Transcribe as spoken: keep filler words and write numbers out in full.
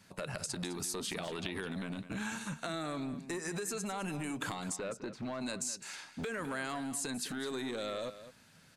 that has to do with sociology here in a minute. Um, it, this is not a new concept. It's one that's been around since really uh,